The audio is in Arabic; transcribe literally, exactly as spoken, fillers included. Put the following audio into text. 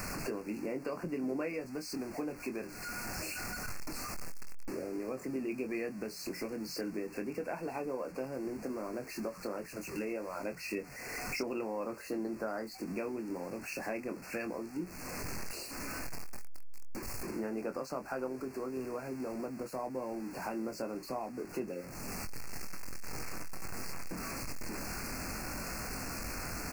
يعني انت واخد المميز بس من كونك كبرت، يعني واخد الايجابيات بس مش واخد السلبيات. فدي كانت احلى حاجه وقتها، ان انت ما عليكش ضغط، ما عليكش مسؤوليه، ما عليكش شغل، ما وراكش ان انت عايز تتجوز، ما وراكش حاجه. فاهم قصدي؟ يعني كانت اصعب حاجه ممكن تواجه الواحد لو ماده صعبه او امتحان مثلا صعب كده يعني.